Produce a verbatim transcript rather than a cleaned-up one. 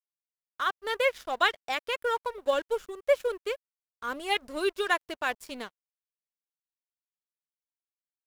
আপনাদের সবার এক এক রকম গল্প শুনতে শুনতে আমি আর ধৈর্য রাখতে পারছি না!